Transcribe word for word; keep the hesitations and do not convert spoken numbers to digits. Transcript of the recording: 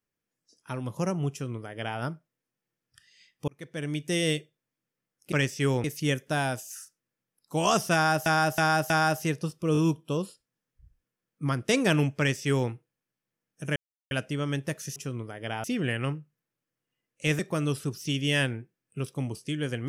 a lo mejor a muchos nos agrada, porque permite que precio ciertas cosas, ciertos productos, mantengan un precio relativamente accesible, nos agrada, ¿no? Es de cuando subsidian los combustibles del